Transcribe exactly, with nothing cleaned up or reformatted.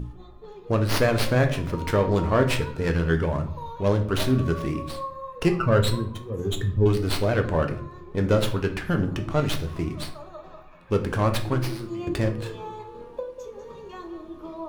wanted satisfaction for the trouble and hardship they had undergone while in pursuit of the thieves. Kit Carson and two others composed this latter party, and thus were determined to punish the thieves, let the consequences of the attempt